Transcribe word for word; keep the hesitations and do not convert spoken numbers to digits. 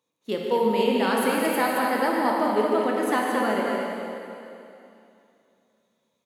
எப்பவுமே நான் செய்யற சாப்பாட்டை தான் உன் அப்பா விருப்பப்பட்டு சாப்பிடுவாரு.